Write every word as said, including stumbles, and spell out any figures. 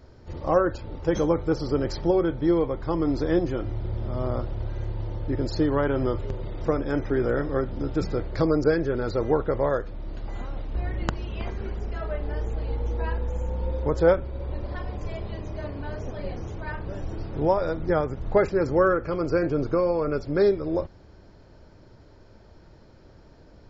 Art, take a look. This is an exploded view of a Cummins engine. Uh, you can see right in the front entry there, or just a Cummins engine as a work of art. Where do the engines go in mostly in trucks? What's that? The Cummins engines go mostly in trucks. Well, yeah, the question is where do Cummins engines go, and it's main.